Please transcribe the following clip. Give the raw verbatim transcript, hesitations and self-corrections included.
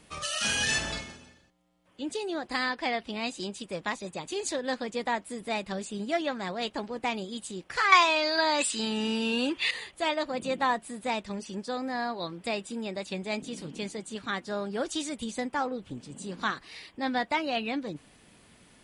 迎接你我他，快乐平安行，七嘴八舌讲清楚，乐活街道自在同行，悠悠美味同步带你一起快乐行。在乐活街道自在同行中呢，我们在今年的前瞻基础建设计划中，尤其是提升道路品质计划，那么当然人本